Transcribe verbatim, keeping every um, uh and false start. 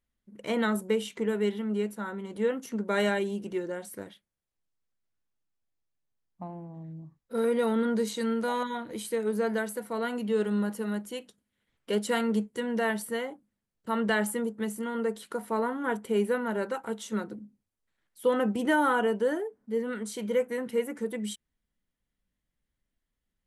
En az beş kilo veririm diye tahmin ediyorum. Çünkü bayağı iyi gidiyor dersler. Allah. Öyle, onun dışında işte özel derse falan gidiyorum, matematik. Geçen gittim derse, tam dersin bitmesine on dakika falan var. Teyzem aradı, açmadım. Sonra bir daha aradı. Dedim şey direkt dedim, teyze kötü bir